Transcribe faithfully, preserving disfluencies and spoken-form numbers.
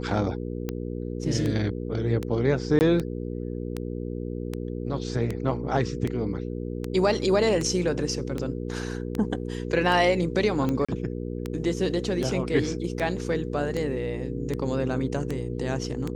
enojada. Sí, sí. Eh, podría, podría ser, no sé, no, ay, sí te quedó mal. Igual, igual era el siglo trece, perdón. Pero nada, era el Imperio Mongol. De, de hecho dicen ya, okay. que Gengis Khan fue el padre de, de como de la mitad de, de Asia, ¿no?